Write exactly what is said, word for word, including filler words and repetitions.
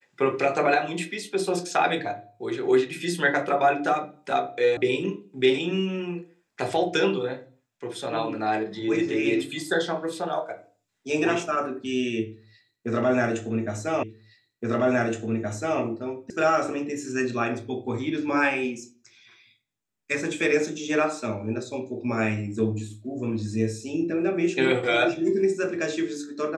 Para trabalhar é muito difícil pessoas que sabem, cara. Hoje, hoje é difícil, o mercado de trabalho tá, tá é, bem, bem... Tá faltando, né? Profissional na área de T I. É difícil achar um profissional, cara. E é engraçado que eu trabalho na área de comunicação, eu trabalho na área de comunicação, então também tem esses deadlines um pouco corridos, mas essa diferença de geração, eu ainda sou um pouco mais old school, vamos dizer assim, então ainda mexo uhum. muito nesses aplicativos de escritório